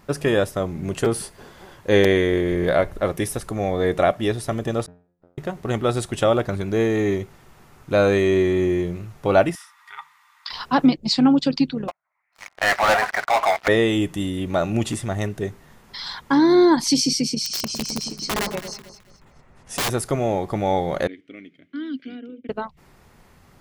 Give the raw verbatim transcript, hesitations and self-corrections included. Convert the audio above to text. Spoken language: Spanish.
Es que hasta muchos eh, ac- artistas como de trap y eso están metiendo música. Por ejemplo, ¿has escuchado la canción de la de Polaris? Ah, me, me suena mucho el título. Eh, Polaris, que es como con Fate y ma- muchísima gente. Ah, sí, sí, sí, sí, sí, sí, sí, sí, sí, sí, sé lo que es. Sí, esa es como, como electrónica. Ah, claro, es verdad.